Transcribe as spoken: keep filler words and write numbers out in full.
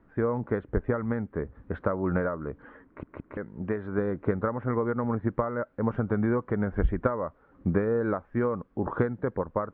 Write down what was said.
que especialmente está vulnerable. Que desde que entramos en el gobierno municipal hemos entendido que necesitaba de la acción urgente por parte